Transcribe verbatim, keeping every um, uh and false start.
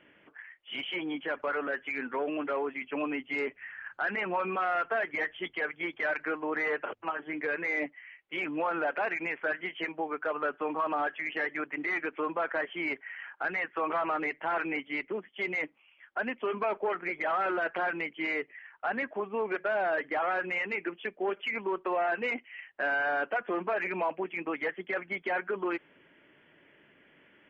지신이자 바로라 지금 롱운다오지 종원이지 아니 엄마다 야치 겹기 갸르글로레 마신가네 이 원라 다리네 살지 쳔보가 갑라 종하나 주샤주 딘데가 좀바카시 아니 종하나네 타르니지 두스치네 아니 좀바 코르기 야라 타르니지 아니 구조가 야라네네 급치 고치기로도 아니 다 좀바 지금 마부징도 야치 겹기 갸르글로